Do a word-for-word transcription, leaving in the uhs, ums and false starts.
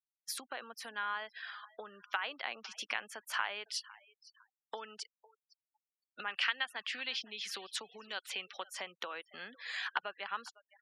super emotional und weint eigentlich die ganze Zeit. Und man kann das natürlich nicht so zu hundertzehn Prozent deuten, aber wir haben es